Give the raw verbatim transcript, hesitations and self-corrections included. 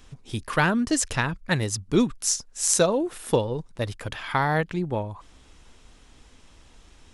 He crammed his cap and his boots so full that he could hardly walk.